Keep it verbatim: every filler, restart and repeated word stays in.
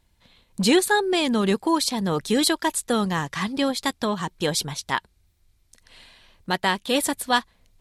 じゅうさんめいの旅行者の救助活動が完了したと発表しました。また警察は